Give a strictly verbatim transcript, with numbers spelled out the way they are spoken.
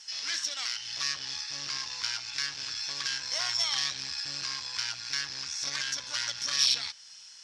Listen up. Hold on. It's time to bring the pressure.